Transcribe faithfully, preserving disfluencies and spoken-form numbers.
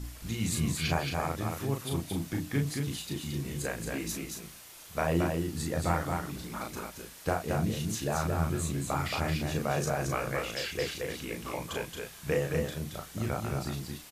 Diesen scheinbar den Vorzug und begünstigte ihn in seinem Wesen, weil sie Erbarmen mit ihm hatte, da er nichts lernen, bis ihm wahrscheinlicherweise einmal recht schlecht ergehen konnte, während nach ihrer Ansicht